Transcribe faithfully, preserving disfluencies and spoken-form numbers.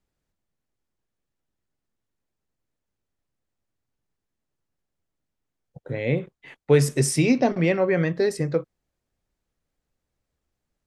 Ok. Pues eh, sí, también obviamente siento